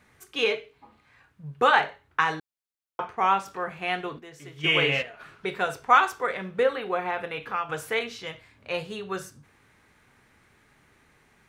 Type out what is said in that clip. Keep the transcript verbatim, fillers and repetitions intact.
skit, but I love how Prosper handled this situation. Yeah. Because Prosper and Billy were having a conversation, and he was